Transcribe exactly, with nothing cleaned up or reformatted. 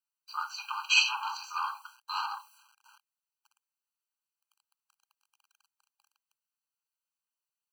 Sagen Sie deutlich schneller, was Sie sagen.